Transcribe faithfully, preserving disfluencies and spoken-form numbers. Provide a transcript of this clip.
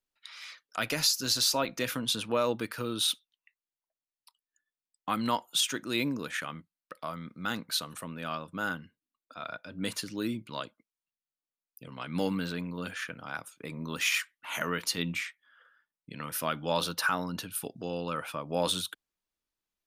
I guess there's a slight difference as well because I'm not strictly English. I'm I'm Manx. I'm from the Isle of Man. Uh, admittedly, like, you know, my mum is English and I have English heritage. You know, if I was a talented footballer, if I was as